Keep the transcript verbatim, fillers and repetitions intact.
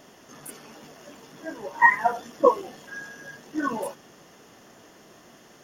自鲁爱尔布。